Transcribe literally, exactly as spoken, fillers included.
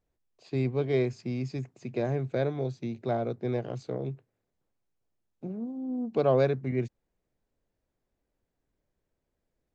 Sí, porque sí, si, si quedas enfermo, sí, claro, tienes razón. Uh, pero a ver, vivir,